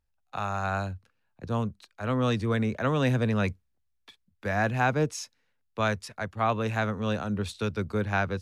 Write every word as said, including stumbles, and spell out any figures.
Uh, I don't I don't really do any I don't really have any, like, bad habits, but I probably haven't really understood the good habits